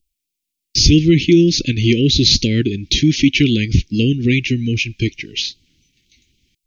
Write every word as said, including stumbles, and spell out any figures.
Silverheels, and he also starred in two feature-length Lone Ranger motion pictures.